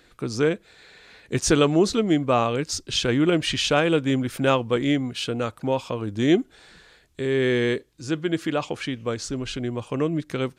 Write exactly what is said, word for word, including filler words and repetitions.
כזה. אצל המוסלמים בארץ, שהיו להם שישה ילדים לפני ארבעים שנה, כמו החרדים, זה בנפילה חופשית ב-עשרים השנים האחרונות מתקרב.